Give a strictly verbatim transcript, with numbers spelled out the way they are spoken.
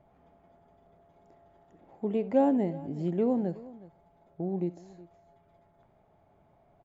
хулиганы зеленых улиц